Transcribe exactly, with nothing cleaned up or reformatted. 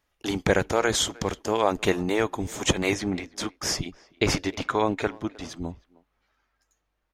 L'imperatore supportò anche il neo-confucianesimo di Zhuxi e si dedicò anche al buddismo.